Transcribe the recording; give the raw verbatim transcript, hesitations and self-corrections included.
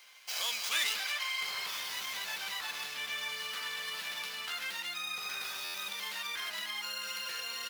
Complete.